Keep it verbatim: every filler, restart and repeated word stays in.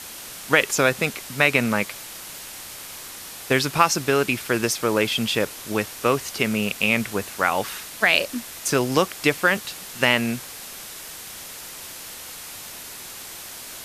Right, so I think, Megan, like, there's a possibility for this relationship with both Timmy and with Ralph. Right. To look different than